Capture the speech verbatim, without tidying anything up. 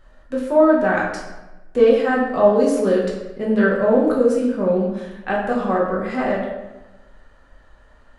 Before that, they had always lived in their own cozy home at the harbor head.